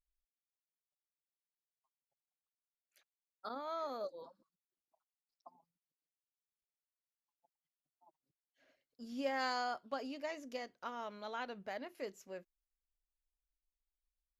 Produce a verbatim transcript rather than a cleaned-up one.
Oh. Yeah, but you guys get um a lot of benefits with